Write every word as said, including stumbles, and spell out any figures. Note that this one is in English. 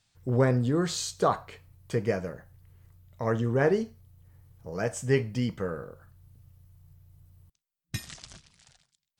when you're stuck together. Are you ready? Let's dig deeper.